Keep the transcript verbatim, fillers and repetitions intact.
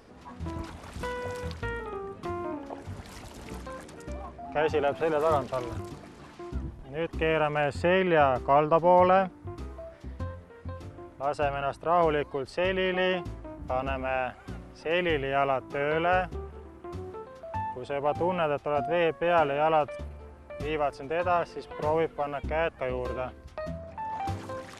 käsi läheb selja tagant alla. Nüüd keerame selja kalda poole. Laseme ennast rahulikult selili. Paneme selili jalad tööle. Kui sa juba tunned, et oled vee peal ja jalad viivad sind edasi, siis proovib panna käed ka juurde.